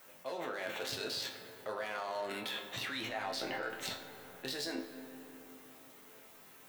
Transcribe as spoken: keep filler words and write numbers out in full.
overemphasis around three thousand hertz. This isn't